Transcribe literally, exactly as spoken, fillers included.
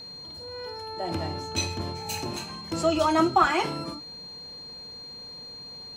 Done guys. So you all nampak eh.